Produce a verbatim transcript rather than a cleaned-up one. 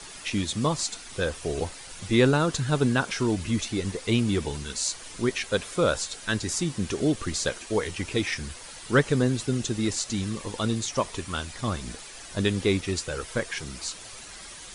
Shoes must, therefore, be allowed to have a natural beauty and amiableness, which, at first, antecedent to all precept or education, recommends them to the esteem of uninstructed mankind, and engages their affections.